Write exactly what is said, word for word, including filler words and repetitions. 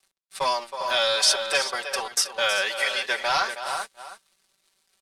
van uh, september tot uh, juli daarna.